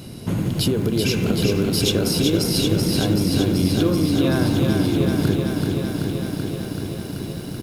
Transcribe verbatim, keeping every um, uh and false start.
Те бреши, которые сейчас есть, они до меня.